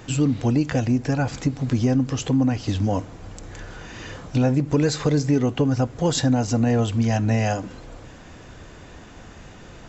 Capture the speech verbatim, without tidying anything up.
ζουν πολύ καλύτερα αυτοί που πηγαίνουν προς το μοναχισμό. Δηλαδή πολλές φορές διερωτώμεθα πώς ένας νέος, μια νέα